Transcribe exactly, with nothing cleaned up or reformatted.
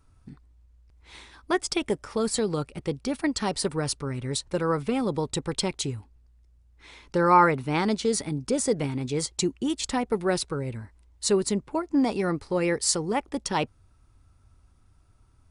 Let's take a closer look at the different types of respirators that are available to protect you. There are advantages and disadvantages to each type of respirator, so it's important that your employer select the type